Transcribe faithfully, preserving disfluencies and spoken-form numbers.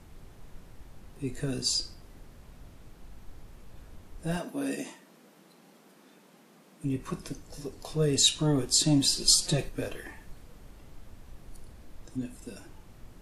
because that way, when you put the clay sprue, it seems to stick better than if the